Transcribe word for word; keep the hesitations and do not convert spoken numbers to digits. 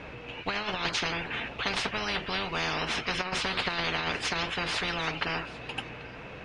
Whale watching, principally blue whales, is also carried out south of Sri Lanka.